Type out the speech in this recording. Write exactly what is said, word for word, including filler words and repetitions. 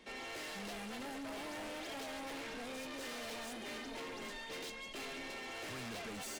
Bring the bass.